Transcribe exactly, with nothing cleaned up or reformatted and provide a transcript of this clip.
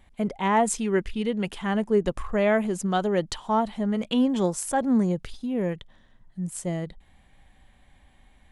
And as he repeated mechanically the prayer his mother had taught him, an angel suddenly appeared and said,